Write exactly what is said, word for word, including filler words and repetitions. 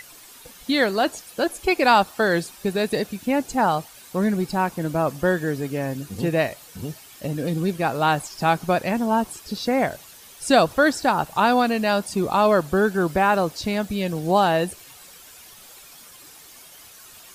Here, let's let's kick it off first, because as, if you can't tell, we're going to be talking about burgers again mm-hmm. today. Mm-hmm. And, and we've got lots to talk about and lots to share. So first off, I want to announce who our burger battle champion was.